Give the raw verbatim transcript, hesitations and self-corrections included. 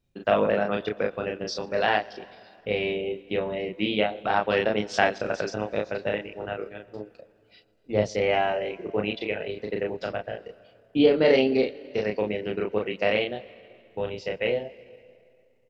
octavo de la noche puedes poner Nelson Velázquez, eh, Diomedes Díaz, vas a poner también salsa, la salsa no puede faltar en ninguna reunión nunca, ya sea del grupo Nicho, que me dijiste que te gusta bastante. Y el merengue, te recomiendo el grupo Rica Arena, Bonnie Cepeda,